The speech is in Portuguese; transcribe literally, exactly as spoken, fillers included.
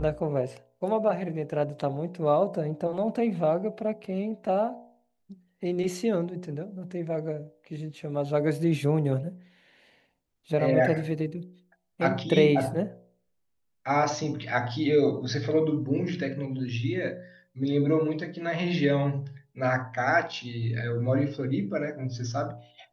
da conversa. Como a barreira de entrada está muito alta, então não tem vaga para quem está iniciando, entendeu? Não tem vaga que a gente chama as vagas de júnior, né? Geralmente é É, dividido em aqui, três, né? ah, sim, porque aqui eu, você falou do boom de tecnologia, me lembrou muito aqui na região, na CAT, eu moro em Floripa, né, como você sabe,